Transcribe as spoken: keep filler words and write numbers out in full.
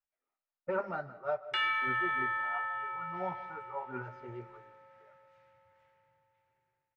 Herman Rapp est déposé dès lors et renonce lors de la cérémonie.